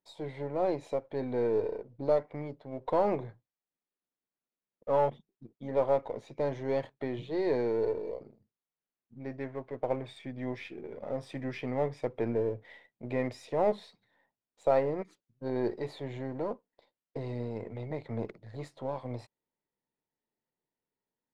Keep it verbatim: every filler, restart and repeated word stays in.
Ce jeu-là, il s'appelle euh, Black Myth Wukong. En- il raconte, c'est un jeu R P G. Euh, il est développé par le studio, chi- un studio chinois qui s'appelle euh, Game Science. Science. Euh, et ce jeu-là, et, mais mec, mais l'histoire, mais